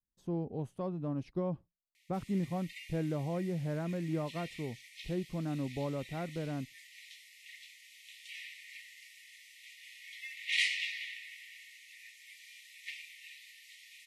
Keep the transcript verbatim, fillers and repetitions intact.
و استاد دانشگاه وقتی میخوان پله های هرم لیاقت رو طی کنن و بالاتر برن،